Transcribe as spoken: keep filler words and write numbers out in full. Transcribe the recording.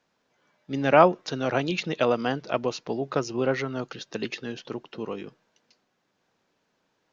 Мінерал – це неорганічний елемент або сполука з вираженою кристалічною структурою